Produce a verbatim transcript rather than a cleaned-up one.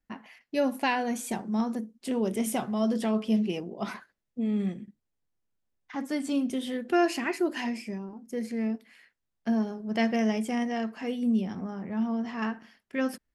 啊，又发了小猫的，就是我家小猫的照片给我。嗯它最近就是不知道啥时候开始啊，就是，呃，我大概来加拿大快一年了，然后它